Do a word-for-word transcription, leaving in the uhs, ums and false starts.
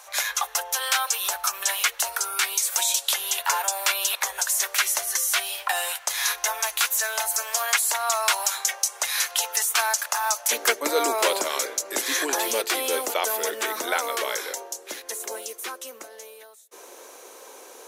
I put the love me, I come like hitting grease. What she key, I don't wait, and I still pieces to see. Ayy, got my kids and lost them more so. Keep the stock out, take a Unser Loop-Portal ist die ultimative Waffe gegen Langeweile.